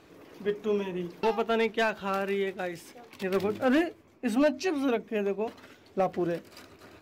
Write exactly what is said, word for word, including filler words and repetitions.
बिट्टू मेरी वो पता नहीं क्या खा रही है गाइस। ये देखो, अरे इसमें चिप्स रखे हैं, देखो ला पूरे।